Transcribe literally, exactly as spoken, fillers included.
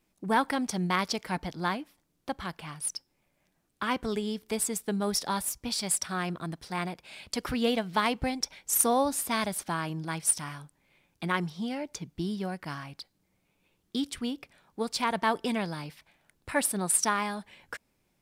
Welcome to Magic Carpet Life, the podcast. I believe this is the most auspicious time on the planet to create a vibrant, soul-satisfying lifestyle, and I'm here to be your guide. Each week, we'll chat about inner life, personal style,